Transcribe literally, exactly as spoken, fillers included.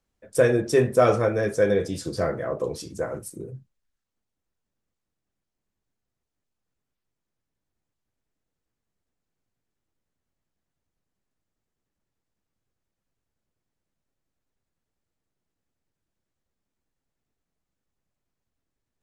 在那建造上，在在那个基础上聊东西这样子。